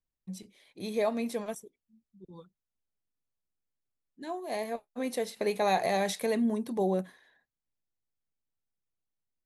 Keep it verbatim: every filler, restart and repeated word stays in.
E realmente é uma série muito boa. Não, é realmente, eu acho, falei que ela, eu acho que ela é muito boa.